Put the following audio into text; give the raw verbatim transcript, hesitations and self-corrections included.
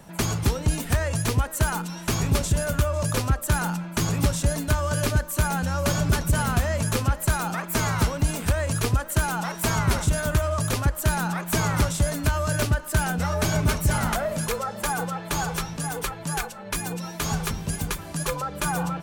Money hey kò má tà, bí mo ṣe rówó kò má tà, bí mo ṣe náwó ló má tà, náwó ló má tà, hey kò má tà. Money hey kò má tà, bí mo ṣe rówó kò má tà, bí mo ṣe náwó ló má tà, náwó ló má tà, hey kò má tà.